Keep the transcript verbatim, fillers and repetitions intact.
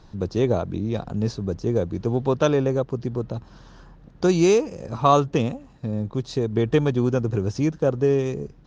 बचेगा अभी या अन्य से बचेगा अभी तो वो पोता ले लेगा, पोती पोता। तो ये हालतें हैं। कुछ बेटे मौजूद हैं तो फिर वसीयत कर दे